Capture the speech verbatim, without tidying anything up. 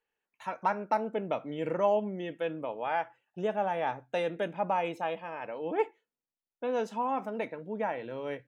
ทะตั้งตั้งเป็นแบบมีร่มมีเป็นแบบว่าเรียกอะไรอะเต็นท์เป็นผ้าใบชายหาดอะอุ๊ยน่าจะชอบทั้งเด็กทั้งผู้ใหญ่เลย